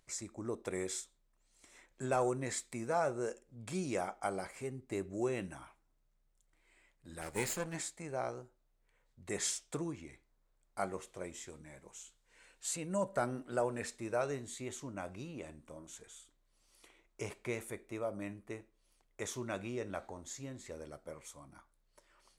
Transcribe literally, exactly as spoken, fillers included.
versículo tres, la honestidad guía a la gente buena, la deshonestidad destruye a los traicioneros. Si notan, la honestidad en sí es una guía, entonces. Es que efectivamente es una guía en la conciencia de la persona.